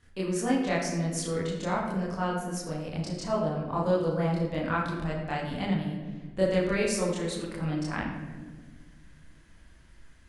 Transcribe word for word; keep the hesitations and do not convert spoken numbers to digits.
It was like Jackson and Stuart to drop from the clouds this way and to tell them, although the land had been occupied by the enemy, that their brave soldiers would come in time.